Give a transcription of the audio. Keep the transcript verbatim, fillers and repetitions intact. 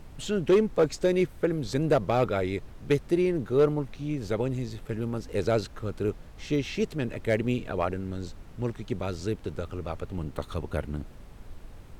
سٕنٛز دوٚیِم پٲکِستٲنۍ فِلم زِنٛدہ بھاگ آیہِ بہتٔریٖن غٲر مُلکی زبٲنۍ ہِنٛزِ فِلمہِ منٛز اعزاز خٲطرٕ شیٚیہِ شیٖتھ مٮ۪ن ایٚکیڈمی ایٚوارڈن منٛز مُلکٕکہِ باضٲبطہٕ دٲخلہٕ باپتھ منتخب کرنہٕ۔